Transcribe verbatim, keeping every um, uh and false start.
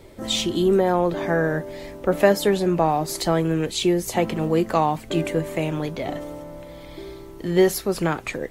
She emailed her professors and boss telling them that she was taking a week off due to a family death. This was not true.